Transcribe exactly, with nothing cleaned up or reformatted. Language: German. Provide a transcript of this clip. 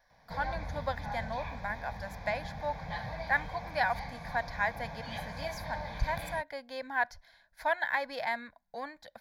Konjunkturbericht der Notenbank auf das Beige Book. Dann gucken wir auf die Quartalsergebnisse, die es von Tesla gegeben hat, von I B M und